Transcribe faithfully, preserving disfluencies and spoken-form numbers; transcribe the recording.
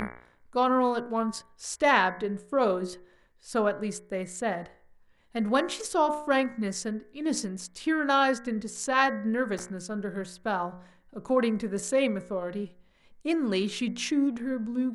Goneril at once stabbed and froze, so at least they said. And when she saw frankness and innocence tyrannized into sad nervousness under her spell, according to the same authority, inly she chewed her blue